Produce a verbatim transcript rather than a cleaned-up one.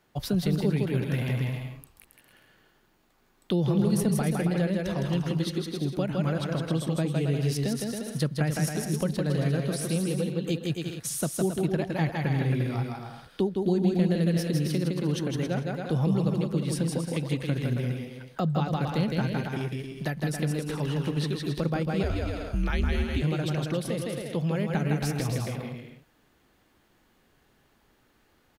Option chain को read करते हैं। तो हम लोग इसे बाय करने जा रहे हैं थाउजेंड रुपीज के ऊपर। हमारा स्टॉप लॉस होगा ये रेजिस्टेंस, जब प्राइस इसके ऊपर चला जाएगा तो सेम लेवल एक एक सपोर्ट की तरह एक्ट करने लगेगा। तो कोई भी कैंडल अगर इसके नीचे अगर क्लोज कर देगा तो हम लोग अपनी पोजीशन को एग्जिट कर देंगे। अब बात करते हैं टारगेट की। दैट मींस कि हमने थाउजेंड रुपीज के ऊपर बाय किया, नाइन नाइंटी हमारा स्टॉप लॉस है, तो हमारे टारगेट्स क्या होंगे?